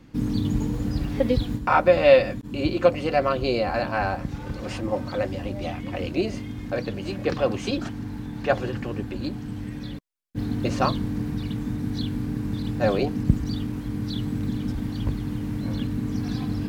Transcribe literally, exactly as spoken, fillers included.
Ah ben, et, et quand tu étais marié à, à, à la mairie, puis à, à l'église, avec la musique, puis après aussi, puis on faisait le tour du pays. Et ça, ben oui.